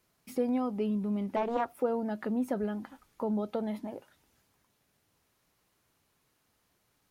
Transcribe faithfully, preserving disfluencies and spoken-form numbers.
El diseño de indumentaria fue una camisa blanca, con botones negros.